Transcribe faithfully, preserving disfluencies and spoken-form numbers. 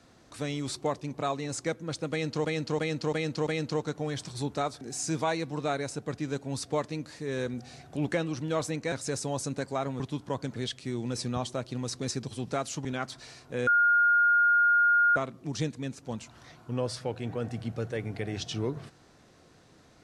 Que vem o Sporting para a Allianz Cup, mas também entrou, bem, entrou, bem, entrou, bem, entrou, bem em troca com este resultado. Se vai abordar essa partida com o Sporting, eh, colocando os melhores em campo, a recepção ao Santa Clara, um tudo para o campo, vez que o Nacional está aqui numa sequência de resultados subordinados. Eh, dar urgentemente de pontos. O nosso foco enquanto equipa técnica era este jogo.